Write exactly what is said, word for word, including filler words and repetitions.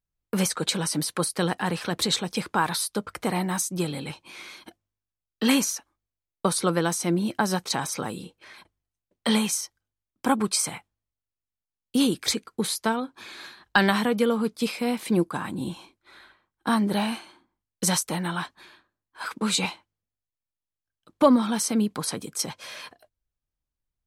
Vyskočila jsem z postele a rychle přišla těch pár stop, které nás dělily. Liz, oslovila jsem jí a zatřásla jí. Liz, probuď se. Její křik ustal a nahradilo ho tiché fňukání. André, zasténala. Ach bože. Pomohla jsem jí posadit se.